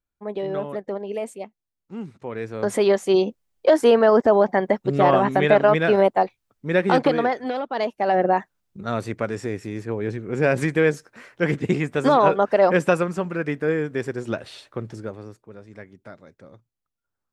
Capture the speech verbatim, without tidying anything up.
como yo vivo No, enfrente de una iglesia. mm, por eso. Entonces yo sí, yo sí me gusta bastante escuchar No, bastante mira, rock y mira, metal. mira que yo Aunque no me, tuve. no lo parezca, la verdad. No, sí parece, sí, sí, obvio, sí. O sea, sí te ves lo que te dije, estás, No, ah, no creo. estás a un sombrerito de, de ser Slash con tus gafas oscuras y la guitarra y todo.